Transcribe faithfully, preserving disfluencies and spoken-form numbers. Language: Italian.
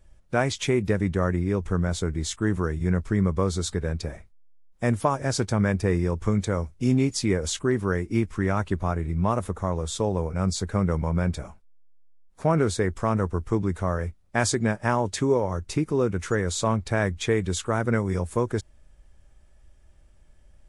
Dice che devi dardi il permesso di scrivere una prima bozza scadente. En fa esattamente il punto, inizia a scrivere e preoccupati di modificarlo solo in un secondo momento. Quando sei pronto per pubblicare, assigna al tuo articolo de tre a song tag che descrivono il focus.